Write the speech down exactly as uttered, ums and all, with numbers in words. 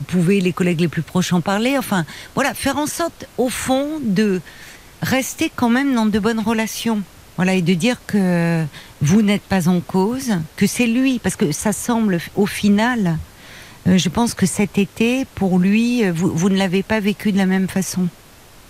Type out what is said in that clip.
vous pouvez, les collègues les plus proches, en parler. Enfin, voilà, faire en sorte, au fond, de rester quand même dans de bonnes relations. Voilà, et de dire que vous n'êtes pas en cause, que c'est lui, parce que ça semble, au final, euh, je pense que cet été, pour lui, vous, vous ne l'avez pas vécu de la même façon.